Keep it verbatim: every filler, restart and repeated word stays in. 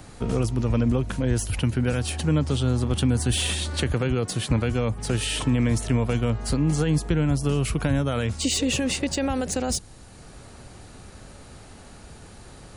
rozbudowany blok, no jest w czym wybierać. Liczymy na to, że zobaczymy coś ciekawego, coś nowego, coś nie mainstreamowego, co zainspiruje nas do szukania dalej. W dzisiejszym świecie mamy coraz